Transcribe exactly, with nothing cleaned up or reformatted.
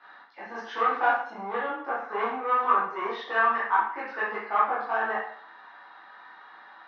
Es ist schon faszinierend, dass Regenwürmer und Seesterne abgetrennte Körperteile